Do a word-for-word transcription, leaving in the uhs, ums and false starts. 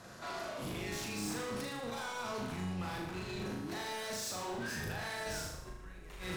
Yeah, she's something wild, you might need a lasso, lasso.